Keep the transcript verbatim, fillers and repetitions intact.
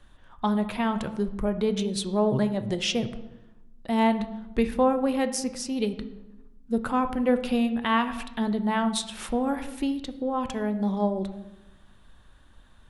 on account of the prodigious rolling of the ship, and before we had succeeded, the carpenter came aft and announced four feet of water in the hold.